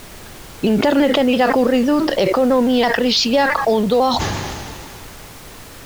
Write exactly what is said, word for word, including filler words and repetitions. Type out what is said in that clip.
Interneten irakurri dut ekonomia krisiak ondoa